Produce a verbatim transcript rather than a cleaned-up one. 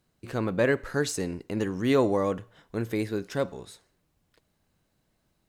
become a better person in the real world when faced with troubles.